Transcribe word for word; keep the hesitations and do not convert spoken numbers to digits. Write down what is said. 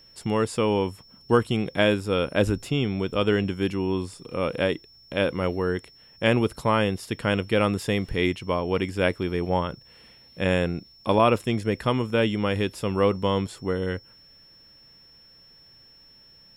It's more so of working as a as a team with other individuals uh, at at my work and with clients to kind of get on the same page about what exactly they want. And a lot of things may come of that. You might hit some road bumps where